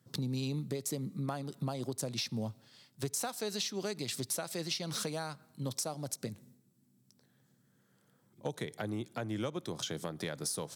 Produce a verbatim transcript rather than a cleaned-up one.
פנימיים, בעצם מה, מה היא רוצה לשמוע. וצף איזשהו רגש, וצף איזושהי הנחיה, נוצר מצפן. אוקיי, אני, אני לא בטוח שהבנתי עד הסוף.